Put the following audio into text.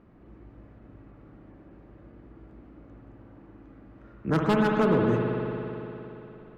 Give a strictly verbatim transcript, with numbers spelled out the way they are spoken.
なかなかのね